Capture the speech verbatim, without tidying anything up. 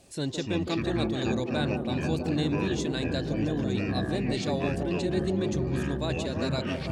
Să începem campionatul european. Am fost neînvinși înaintea turneului. Avem deja o înfrângere din meciul cu Slovacia, dar acum